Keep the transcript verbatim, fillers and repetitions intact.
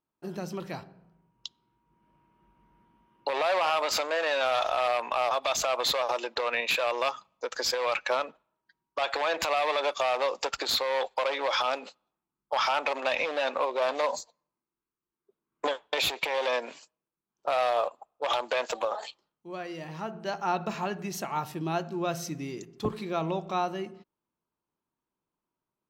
intaas markaa wallahi waxaan sameeynaa haba saaba soo hadli doon insha Allah dadka soo warkaan laakiin waa in talaabo laga qaado dadka soo qoray waxaan waxaan rabnaa inaan ogaano meesha ka heleen waxaan beenta badan waaya hadda aaba xaaladiisa caafimaad waa sidii Turkiga loo qaaday